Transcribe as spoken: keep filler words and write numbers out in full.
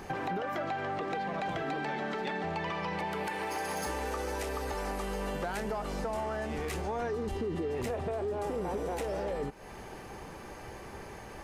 No, it's okay. Put this one up on the leg. Yep. Van got stolen. Yeah. What? You did.